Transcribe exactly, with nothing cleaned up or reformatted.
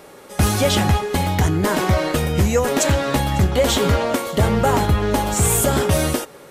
Yesha Anna Yota Deshi Damba Sa